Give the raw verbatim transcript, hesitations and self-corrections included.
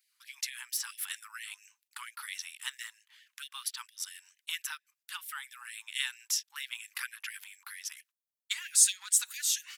looking to himself in the ring, going crazy, and then Bilbo stumbles in, ends up pilfering the ring and leaving and kind of driving him crazy. Yeah, so what's the question?